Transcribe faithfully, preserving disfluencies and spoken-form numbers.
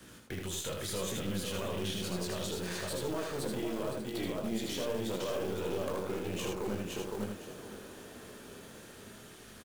people's stuff, because I mentioned about auditions and stuff. So what happens, do you like to do like music shows, or like a good show coming, show coming?